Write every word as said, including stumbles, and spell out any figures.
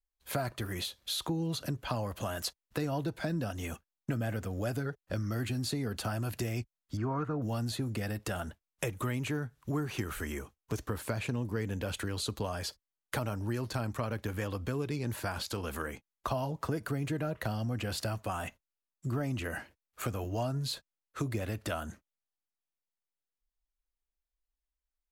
Factories, schools, and power plants, they all depend on you. No matter the weather, emergency, or time of day, you're the ones who get it done. At Grainger, we're here for you with professional-grade industrial supplies. Count on real-time product availability and fast delivery. Call, click Grainger dot com, or just stop by. Grainger, for the ones who get it done.